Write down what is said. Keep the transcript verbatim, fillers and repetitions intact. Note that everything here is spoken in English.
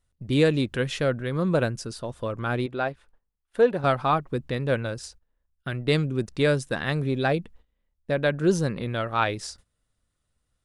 dearly treasured remembrances of her married life, filled her heart with tenderness, and dimmed with tears the angry light that had risen in her eyes.